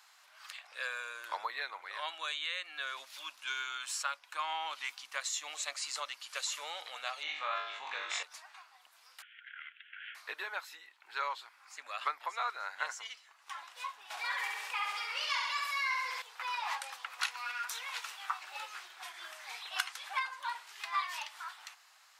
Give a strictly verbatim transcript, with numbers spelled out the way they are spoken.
Euh, en moyenne, en moyenne. En moyenne, au bout de cinq ans d'équitation, cinq six ans d'équitation, on arrive à un niveau galop sept. Eh bien, merci, Georges. C'est moi. Bonne promenade. Merci. Merci.